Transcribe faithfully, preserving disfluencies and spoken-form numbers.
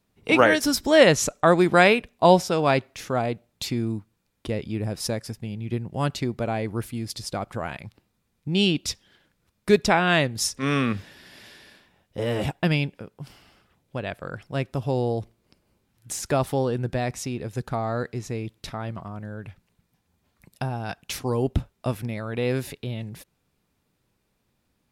Ignorance right. is bliss. Are we right? Also, I tried to get you to have sex with me and you didn't want to, but I refused to stop trying. Neat. Good times. Mm. Ugh, I mean, whatever. Like the whole scuffle in the backseat of the car is a time-honored uh, trope of narrative in